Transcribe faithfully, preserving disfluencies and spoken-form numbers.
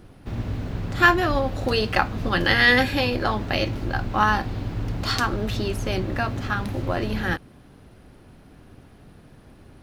ถ้าเบลคุยกับหัวหน้าให้ลองไปแบบว่าทำพรีเซนต์กับทางผู้บริหาร